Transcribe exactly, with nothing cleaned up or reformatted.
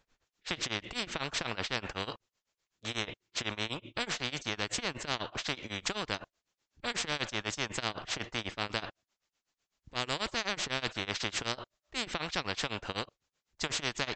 是指地方上的圣徒，也指明二十一节的建造是宇宙的，二十二节的建造是地方的。保罗在二十二节是说，地方上的圣徒，就是在